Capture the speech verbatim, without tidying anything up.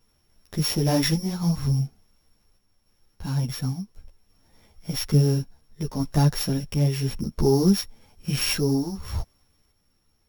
que cela génère en vous. Par exemple, est-ce que le contact sur lequel je me pose est chaud,